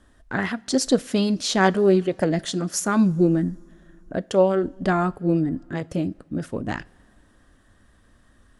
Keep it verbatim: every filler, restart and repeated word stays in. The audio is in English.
I have just a faint, shadowy recollection of some woman, a tall, dark woman, I think, before that.